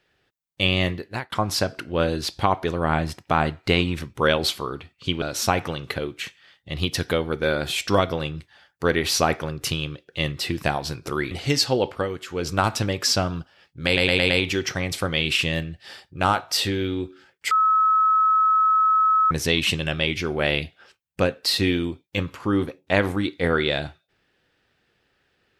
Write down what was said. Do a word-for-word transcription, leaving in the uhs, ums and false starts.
And that concept was popularized by Dave Brailsford. He was a cycling coach, and he took over the struggling British cycling team in two thousand three. His whole approach was not to make some major transformation, not to organization in a major way, but to improve every area